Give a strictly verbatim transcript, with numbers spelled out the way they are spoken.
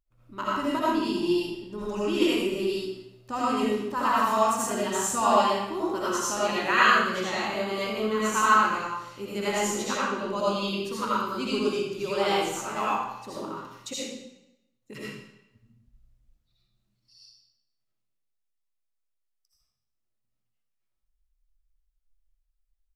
Ma per bambini non vuol dire che devi togliere tutta la forza della storia, comunque è una storia grande, cioè è una saga e deve esserci anche un po' di, insomma, non dico di violenza, però insomma c'è.